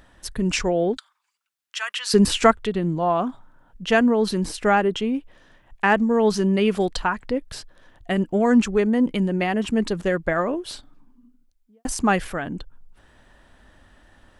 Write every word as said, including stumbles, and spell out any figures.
It's controlled. Judges instructed in law, generals in strategy, admirals in naval tactics, and orange women in the management of their barrows? Yes, my friend.